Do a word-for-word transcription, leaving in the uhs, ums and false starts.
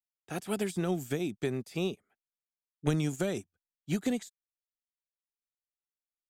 That's why there's no vape in Team. When you vape, you can ex-